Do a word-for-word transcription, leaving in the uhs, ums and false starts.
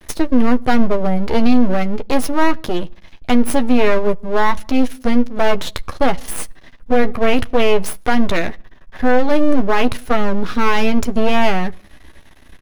of Northumberland in England is rocky and severe, with lofty flint-ledged cliffs, where great waves thunder, hurling white foam high into the air.